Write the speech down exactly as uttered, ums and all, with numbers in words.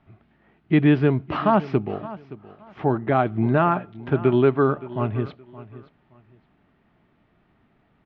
It is impossible for God not to deliver on his